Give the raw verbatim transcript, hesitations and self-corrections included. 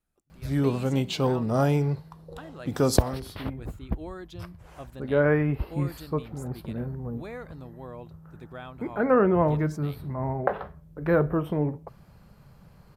view of N H L nine, like because honestly, with the origin of the, the guy, he's such a nice man. Like, where in the world did the groundhog I never know how to get this. No, I get a personal